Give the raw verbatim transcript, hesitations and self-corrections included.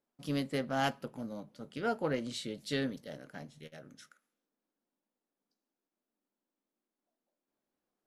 決めてバーッとこの時はこれに集中みたいな感じでやるんですか？